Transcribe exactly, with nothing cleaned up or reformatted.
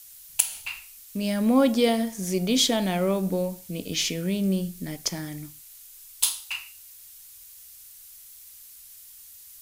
Mia moja zidisha na robo ni ishirini na tano.